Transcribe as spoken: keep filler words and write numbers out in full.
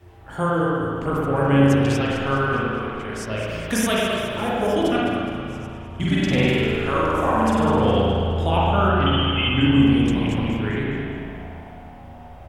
her performance and just like her, just like, because like I, the whole time you could take her performance, her role, plop her in a new movie in twenty twenty-three,